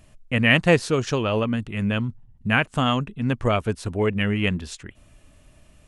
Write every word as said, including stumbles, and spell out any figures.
an antisocial element in them not found in the profits of ordinary industry.